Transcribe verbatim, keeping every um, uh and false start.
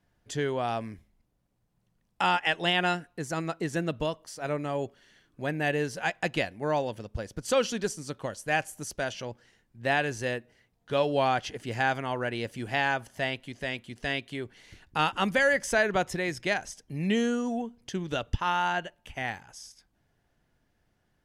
to um, uh, Atlanta is on the, is in the books. I don't know when that is. I, again, we're all over the place. But Socially Distanced, of course, that's the special. That is it. Go watch if you haven't already. If you have, thank you, thank you, thank you. Uh, I'm very excited about today's guest. New to the podcast.